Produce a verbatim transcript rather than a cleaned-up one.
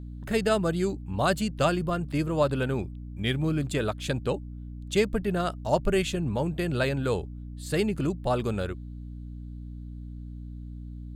Qaeda మరియు మాజీ Taliban తీవ్రవాదులను నిర్మూలించే లక్ష్యంతో చేపట్టిన ఆపరేషన్ మౌంటైన్ లయన్లో సైనికులు పాల్గొన్నారు.